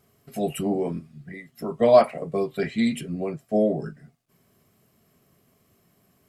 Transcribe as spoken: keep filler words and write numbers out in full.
Full to him, he forgot about the heat and went forward.